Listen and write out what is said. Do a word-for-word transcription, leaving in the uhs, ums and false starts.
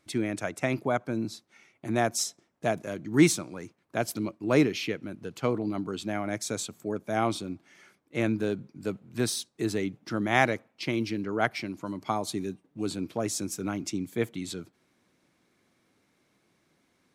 two anti-tank weapons, and that's that uh, recently. That's the latest shipment. The total number is now in excess of four thousand, and the the this is a dramatic change in direction from a policy that was in place since the nineteen fifties of